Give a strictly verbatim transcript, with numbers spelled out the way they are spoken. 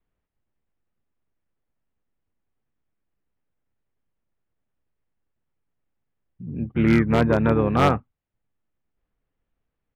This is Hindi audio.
प्लीज ना जाने दो ना।